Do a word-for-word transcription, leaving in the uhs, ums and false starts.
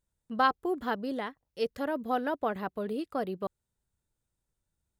ବାପୁ ଭାବିଲା, ଏଥର ଭଲ ପଢ଼ାପଢ଼ି କରିବ ।